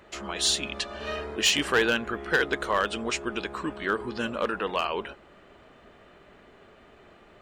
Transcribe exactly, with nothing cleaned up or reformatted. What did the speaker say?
from my seat. Le Chiffre then prepared the cards and whispered to the croupier, who then uttered aloud,